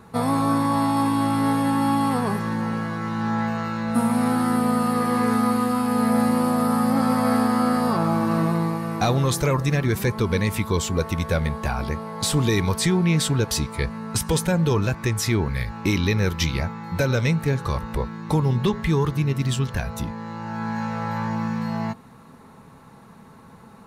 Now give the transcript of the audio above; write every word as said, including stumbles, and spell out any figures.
Ha uno straordinario effetto benefico sull'attività mentale, sulle emozioni e sulla psiche, spostando l'attenzione e l'energia dalla mente al corpo, con un doppio ordine di risultati.